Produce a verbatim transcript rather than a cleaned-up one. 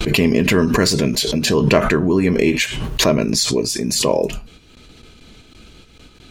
became interim president until Doctor William H. Clemens was installed.